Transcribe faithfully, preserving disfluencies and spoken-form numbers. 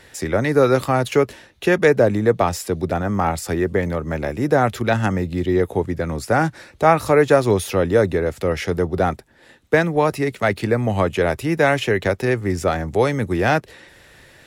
سیلانی داده خواهد شد که به دلیل بسته بودن مرزهای بین‌المللی در طول همه‌گیری کووید نوزده در خارج از استرالیا گرفتار شده بودند. بن وات، یک وکیل مهاجرتی در شرکت ویزا انوی، میگوید